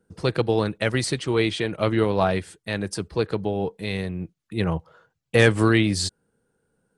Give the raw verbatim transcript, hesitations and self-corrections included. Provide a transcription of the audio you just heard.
applicable in every situation of your life, and it's applicable in, you know, every